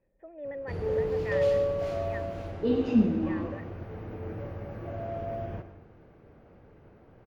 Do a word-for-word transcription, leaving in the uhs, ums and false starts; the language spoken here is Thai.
ช่วงนี้มันวันหยุดราชการนะยังยาวด้วย